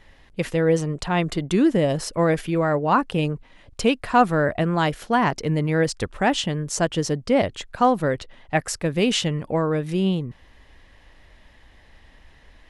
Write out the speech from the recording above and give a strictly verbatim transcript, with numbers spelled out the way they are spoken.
If there isn't time to do this, or if you are walking, take cover and lie flat in the nearest depression, such as a ditch, culvert, excavation, or ravine.